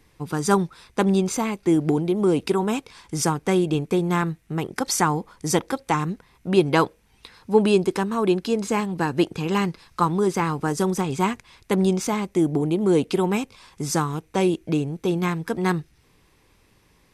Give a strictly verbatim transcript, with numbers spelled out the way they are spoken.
và dông, tầm nhìn xa từ bốn đến mười ki lô mét, gió Tây đến Tây Nam mạnh cấp sáu, giật cấp tám, biển động. Vùng biển từ Cà Mau đến Kiên Giang và Vịnh Thái Lan có mưa rào và dông rải rác, tầm nhìn xa từ bốn đến mười ki lô mét, gió Tây đến Tây Nam cấp năm.